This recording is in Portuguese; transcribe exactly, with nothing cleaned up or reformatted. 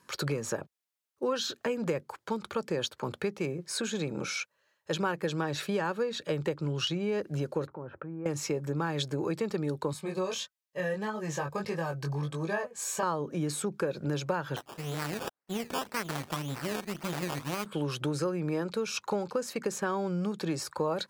portuguesa. Hoje, em deco ponto proteste ponto pt, sugerimos as marcas mais fiáveis em tecnologia, de acordo com a experiência de mais de oitenta mil consumidores, a análise à quantidade de gordura, sal e açúcar nas barras e a dos alimentos com classificação Nutri-Score